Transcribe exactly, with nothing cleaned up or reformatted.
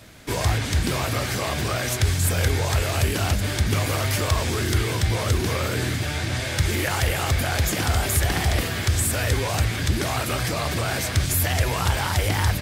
I'm accomplished, say what I am, never come you my way. I am the jealousy, say what I've accomplished, say what I am.